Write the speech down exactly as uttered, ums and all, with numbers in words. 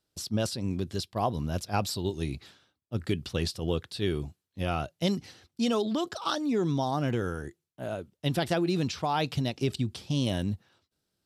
messing with this problem, that's absolutely a good place to look too. Yeah. And, you know, look on your monitor. Uh, in fact, I would even try connect if you can